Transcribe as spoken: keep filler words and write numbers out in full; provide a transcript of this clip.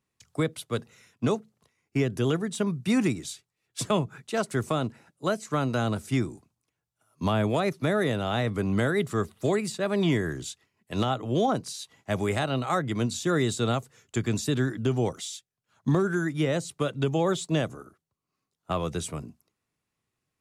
quips, but nope, he had delivered some beauties. So, just for fun, let's run down a few. My wife Mary and I have been married for forty-seven years, and not once have we had an argument serious enough to consider divorce. Murder, yes, but divorce, never. How about this one?